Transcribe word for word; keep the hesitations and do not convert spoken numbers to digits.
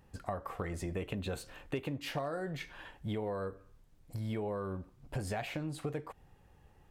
are crazy. They can just, they can charge your, your possessions with a